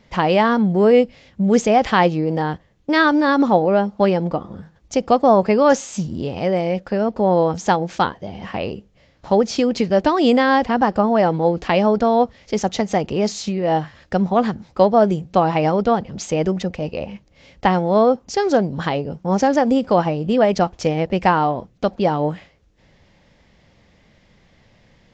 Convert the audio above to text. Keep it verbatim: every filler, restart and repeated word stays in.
睇啊，唔會唔會寫得太遠啊，啱啱好啦，可以咁講啊。即係嗰個佢嗰個視野咧，佢嗰個手法咧係好超絕嘅。當然啦，坦白講，我又冇睇好多即係十七世紀嘅書啊，咁可能嗰個年代係有好多人咁寫都唔出奇嘅。但係我相信唔係嘅，我相信呢個係呢位作者比較獨有。